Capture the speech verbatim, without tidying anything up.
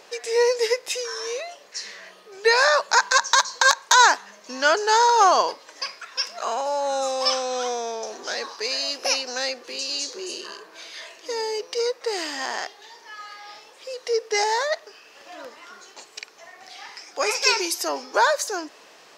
No. Ah, ah, ah, ah, ah. No, no. Oh, my baby, my baby. Yeah, he did that. He did that. Boys can be so rough sometimes.